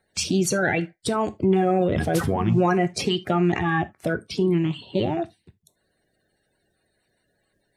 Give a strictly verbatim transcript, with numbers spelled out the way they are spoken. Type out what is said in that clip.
teaser. I don't know if I want to take them at thirteen and a half.